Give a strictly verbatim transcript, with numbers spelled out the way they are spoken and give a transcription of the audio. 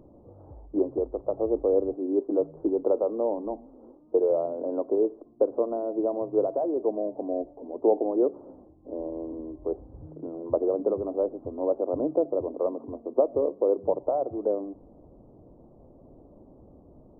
y en ciertos casos de poder decidir si los sigue tratando o no. Pero en lo que es personas, digamos, de la calle, como como como tú o como yo, eh, pues básicamente lo que nos da es son nuevas herramientas para controlar mejor nuestros datos, poder portar de un,